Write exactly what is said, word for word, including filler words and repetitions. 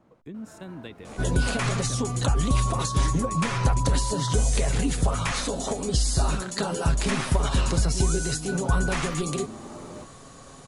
Un仙台テレビ。Gente suka lifa, lo meta pues es lo que rifa. Sojo mi saca la grifa, pues así mi destino anda yo bien grip.